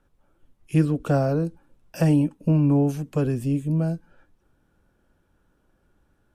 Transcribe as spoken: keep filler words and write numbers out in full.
Educar em um novo paradigma